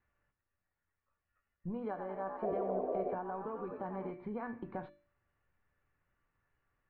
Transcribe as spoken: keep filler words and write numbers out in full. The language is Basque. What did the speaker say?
Mila bederatziehun eta laurogeita hemeretzian ikasi